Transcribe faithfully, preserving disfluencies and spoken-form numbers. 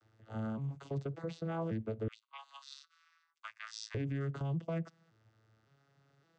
um, cult of personality, but there's almost like a savior complex.